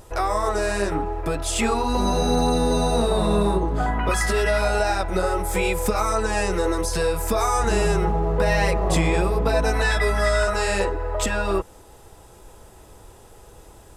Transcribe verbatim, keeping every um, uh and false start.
All in, but you busted all up, now I'm free falling, and I'm still falling back to you, but I never wanted to.